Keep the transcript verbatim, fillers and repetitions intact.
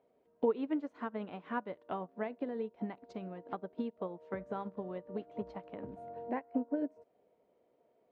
Or even just having a habit of regularly connecting with other people, for example, with weekly check-ins. That concludes